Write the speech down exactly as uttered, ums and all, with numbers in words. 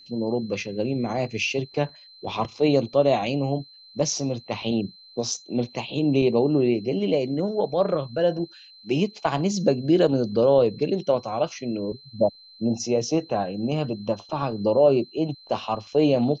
من اوروبا شغالين معايا في الشركه، وحرفيا طالع عينهم بس مرتاحين. بس مرتاحين ليه؟ بقول له ليه؟ قال لي لان هو بره في بلده بيدفع نسبه كبيره من الضرائب. قال لي انت ما تعرفش ان اوروبا من سياستها انها بتدفعك ضرائب انت حرفيا